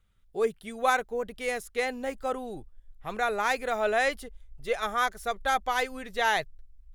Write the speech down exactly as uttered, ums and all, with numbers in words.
ओहि QR कोडकेँ scan नहि करू। हमरा लागि रहल अछि जे अहाँक सबटा पाइ उड़ि जायत।